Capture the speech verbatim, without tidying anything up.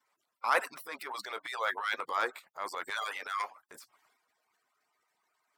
I didn't think it was going to be like riding a bike. I was like, yeah, you know, it's